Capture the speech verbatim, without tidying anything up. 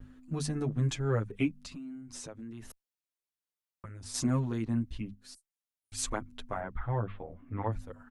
was in the winter of eighteen seventy-three, when the snow-laden peaks were swept by a powerful norther.